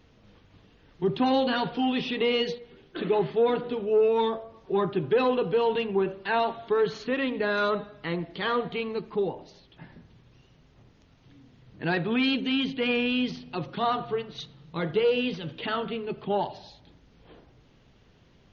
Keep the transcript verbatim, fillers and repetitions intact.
We're told how foolish it is to go forth to war or to build a building without first sitting down and counting the cost. And I believe these days of conference are days of counting the cost.